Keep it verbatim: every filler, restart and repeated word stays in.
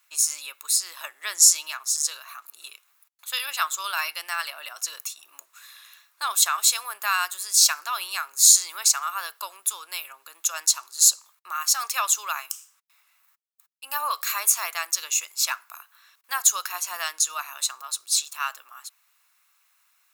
其实也不是很认识营养师这个行业，所以就想说来跟大家聊一聊这个题目。那我想要先问大家，就是想到营养师，你会想到他的工作内容跟专长是什么？马上跳出来，应该会有开菜单这个选项吧？那除了开菜单之外，还有想到什么其他的吗？